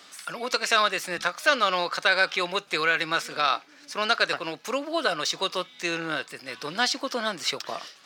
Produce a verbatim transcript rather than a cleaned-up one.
あの大竹さんはですね、たくさんのあの肩書きを持っておられますが、その中でこのプロボーダーの仕事っていうのはですね、どんな仕事なんでしょうか。